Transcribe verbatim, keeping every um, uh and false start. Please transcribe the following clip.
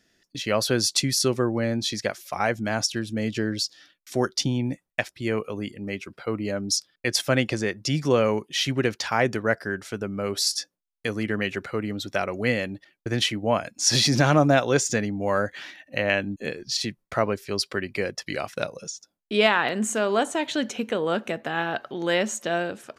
She also has two silver wins. She's got five Masters majors, fourteen F P O Elite and Major podiums. It's funny because at DGLO, she would have tied the record for the most Elite or Major podiums without a win, but then she won. So she's not on that list anymore. And she probably feels pretty good to be off that list. Yeah. And so let's actually take a look at that list of